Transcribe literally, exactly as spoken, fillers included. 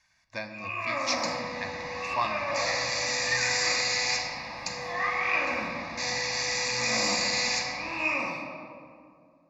Then the feature and fun part.